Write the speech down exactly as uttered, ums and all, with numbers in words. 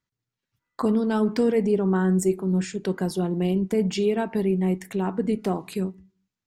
Con un autore di romanzi conosciuto casualmente gira per i nightclub di Tokyo.